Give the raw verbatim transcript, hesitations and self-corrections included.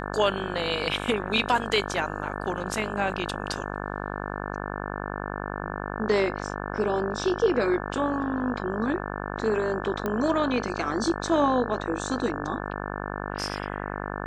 인권에 위반되지 않나 그런 생각이 좀 들어. 근데 그런 희귀 멸종 동물들은 또 동물원이 되게 안식처가 될 수도 있나?